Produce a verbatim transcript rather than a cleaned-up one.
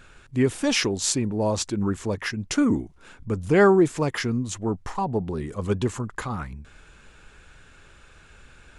The officials seemed lost in reflection too, but their reflections were probably of a different kind.